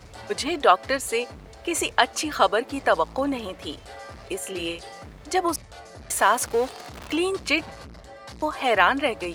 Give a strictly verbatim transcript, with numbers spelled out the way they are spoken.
मुझे डॉक्टर से किसी अच्छी खबर की तवक्को नहीं थी, इसलिए जब उस सास को क्लीन चिट वो हैरान रह गई